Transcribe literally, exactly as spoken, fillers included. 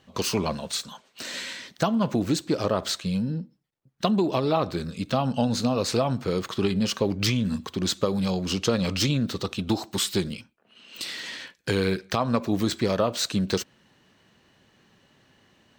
koszula nocna. Tam na Półwyspie Arabskim, tam był Aladdin i tam on znalazł lampę, w której mieszkał dżin, który spełniał życzenia. Dżin to taki duch pustyni. Tam na Półwyspie Arabskim też